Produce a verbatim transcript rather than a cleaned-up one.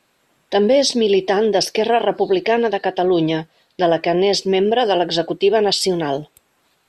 També és militant d'Esquerra Republicana de Catalunya, de la que n'és membre de l'executiva nacional.